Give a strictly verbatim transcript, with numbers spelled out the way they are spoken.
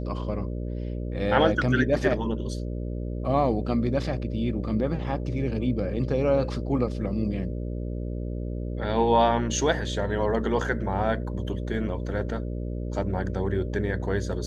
متأخرة. آه عملت كان ابدالات كتير بيدافع. غلط اصلا. اه وكان بيدافع كتير وكان بيعمل حاجات كتير غريبة. انت ايه رأيك في كولر في العموم يعني؟ هو مش وحش يعني، هو الراجل واخد معاك بطولتين او ثلاثة، خد معاك دوري والدنيا كويسة. بس